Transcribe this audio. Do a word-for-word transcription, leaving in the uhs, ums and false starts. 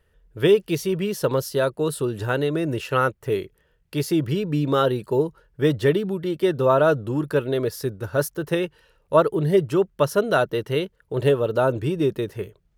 वे किसी भी समस्या को सुलझाने में निष्णात थे, किसी भी बीमारी को, वे जड़ीबूटी के द्वारा, दूर करने में सिद्धहस्त थे, और उन्हें जो पसंद आते थे, उन्हें वरदान भी देते थे.